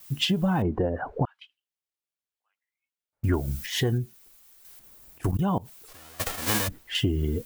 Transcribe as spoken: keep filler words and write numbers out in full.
之外的话题，永生，主要讨论的是